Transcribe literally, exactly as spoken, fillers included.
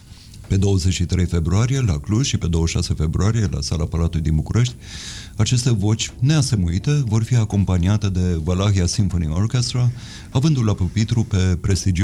Pe douăzeci și trei februarie la Cluj și pe douăzeci și șase februarie la Sala Palatului din București, aceste voci neasemuite vor fi acompaniate de Valahia Symphony Orchestra, avându-l la pupitru pe prestigiosul